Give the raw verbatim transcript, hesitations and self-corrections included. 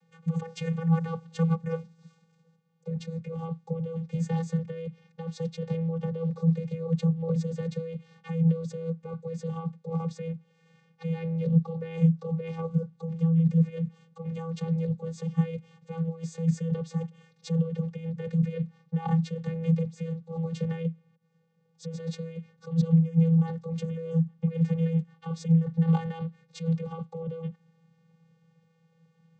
Một vật trên văn hóa đọc trong học đường. Từ trường tiểu học cô đường thị xã Sơn Tây, đọc sách trở thành một hoạt động không thể thiếu trong mỗi giờ ra chơi hay đầu giờ và cuối giờ học của học sinh. Hình ảnh những cô bé, cô bé háo hức cùng nhau lên thư viện, cùng nhau chọn những cuốn sách hay và ngồi say sưa đọc sách, trao đổi thông tin tại thư viện đã trở thành nét đẹp riêng của ngôi trường này. Giờ ra chơi không giống như những bạn cùng trang lứa. Nguyễn Thành Linh, học sinh lớp năm A năm, trường tiểu học Cô Đông,